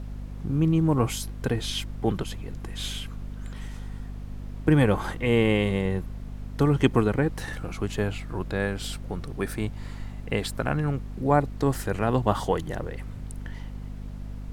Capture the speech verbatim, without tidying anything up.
mínimo los tres puntos siguientes. Primero, eh, todos los equipos de red, los switches, routers, puntos wifi, estarán en un cuarto cerrado bajo llave.